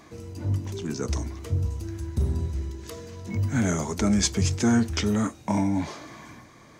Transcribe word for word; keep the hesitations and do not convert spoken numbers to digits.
Je vais les attendre. Alors, dernier spectacle en